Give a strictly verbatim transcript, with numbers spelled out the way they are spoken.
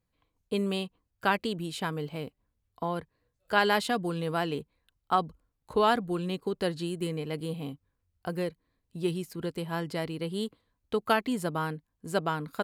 ان میں کاٹی بھی شامل ہے اور کالاشہ بولنے والے اب کھوار بولنے کو ترجیح دینے لگے ہیں اگر یہی صورتحال جاری رہی تو کاٹی زبان زبان ختم